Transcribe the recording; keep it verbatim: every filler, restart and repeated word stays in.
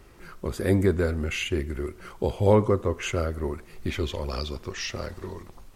Az engedelmességről, a hallgatagságról és az alázatosságról.